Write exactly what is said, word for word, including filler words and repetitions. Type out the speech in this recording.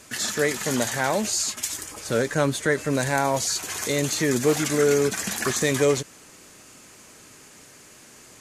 straight from the house. So it comes straight from the house into the Boogie Blue, which then goes